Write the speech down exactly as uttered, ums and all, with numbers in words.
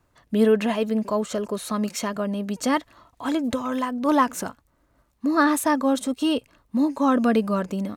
मेरो ड्राइभिङ कौशलको समीक्षा गर्ने विचार अलिक डरलाग्दो लाग्छ। म आशा गर्छु कि म गडबडी गर्दिनँ।